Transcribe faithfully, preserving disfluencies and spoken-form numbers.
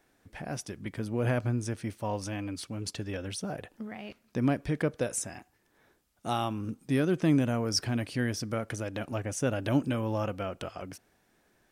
past it, because what happens if he falls in and swims to the other side? Right. They might pick up that scent. Um, the other thing that I was kind of curious about, because I don't, like I said, I don't know a lot about dogs.